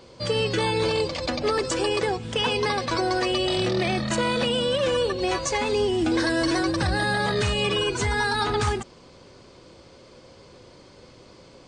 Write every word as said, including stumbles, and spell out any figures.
के गले मुझे रोके ना कोई, मैं चली मैं चली हाँ हाँ हाँ मेरी जान।